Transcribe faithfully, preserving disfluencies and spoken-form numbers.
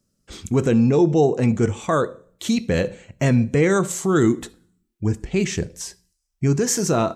With a noble and good heart, keep it and bear fruit with patience. You know, this is a,